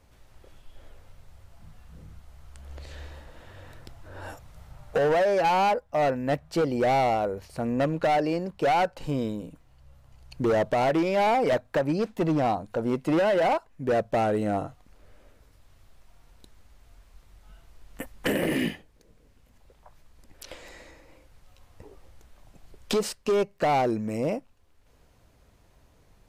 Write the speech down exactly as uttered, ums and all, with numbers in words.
ओवे यार और नच्चल यार संगमकालीन क्या थी? व्यापारियां या कवित्रियां? कवित्रियां या व्यापारियां? किसके काल में